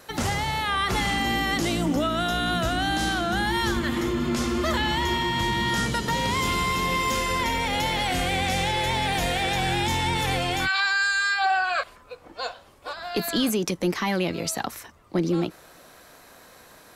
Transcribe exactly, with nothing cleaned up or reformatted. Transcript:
It's easy to think highly of yourself when you make